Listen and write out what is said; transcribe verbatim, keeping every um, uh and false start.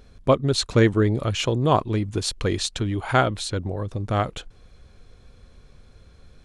But, Miss Clavering, I shall not leave this place till you have said more than that.